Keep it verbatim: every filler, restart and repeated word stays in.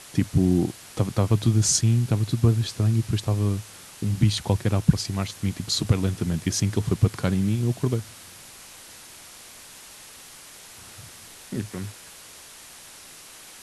Tipo, estava tudo assim, estava tudo bem estranho, e depois estava um bicho qualquer a aproximar-se de mim, tipo, super lentamente, e assim que ele foi para tocar em mim, eu acordei. E pronto.